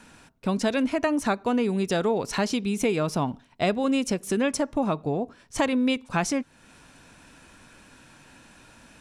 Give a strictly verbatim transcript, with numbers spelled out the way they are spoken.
경찰은 해당 사건의 용의자로 사십이 세 여성 에보니 잭슨을 체포하고 살인 및 과실